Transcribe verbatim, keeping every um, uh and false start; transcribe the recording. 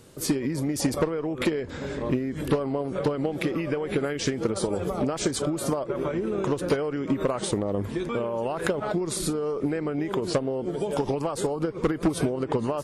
Iz misije iz prve ruke i to je, mom, to je momke i devojke najviše interesovalo. Naše iskustva kroz teoriju i praksu, naravno. Ovakav kurs nema niko, samo kod vas ovde, prvi put smo ovde kod vas.